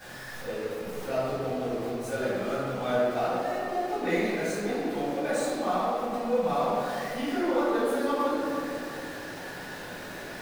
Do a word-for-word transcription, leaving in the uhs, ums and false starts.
tanto como deselegante, como educado, também nesse mesmo tom, começa o mal, continua mal, e virou até fez uma coisa.